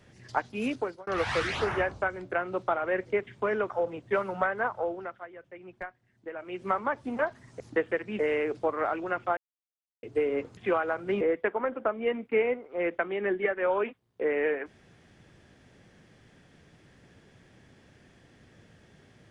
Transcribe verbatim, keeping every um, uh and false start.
Aquí, pues bueno, los peritos ya están entrando para ver qué fue la omisión humana o una falla técnica de la misma máquina de servicio eh, por alguna falla de Ciudadano. Eh, te comento también que eh, también el día de hoy eh,